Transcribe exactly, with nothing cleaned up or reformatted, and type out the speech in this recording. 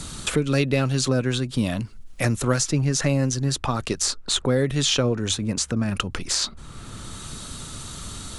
Fred laid down his letters again, and thrusting his hands in his pockets, squared his shoulders against the mantelpiece.